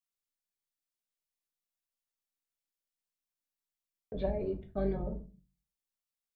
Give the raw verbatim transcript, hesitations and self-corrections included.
Right, हाँ ना।